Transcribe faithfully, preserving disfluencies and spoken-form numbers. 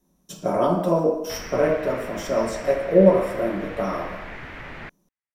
Esperanto sprekt der fansels ek oare fremde talen.